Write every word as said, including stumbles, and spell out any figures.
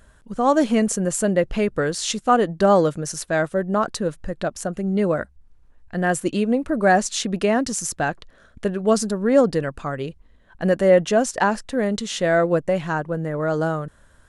With all the hints in the Sunday papers, she thought it dull of Missus Fairford not to have picked up something newer. And as the evening progressed, she began to suspect that it wasn't a real dinner party, and that they had just asked her in to share what they had when they were alone.